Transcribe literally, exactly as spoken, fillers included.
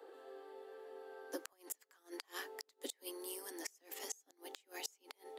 The points of contact between you and the surface on which you are seated